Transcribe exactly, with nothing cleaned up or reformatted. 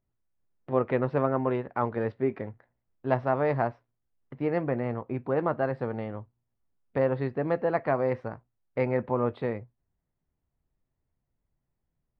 porque no se van a morir aunque les piquen. Las abejas tienen veneno y pueden matar ese veneno, pero si usted mete la cabeza en el poloché,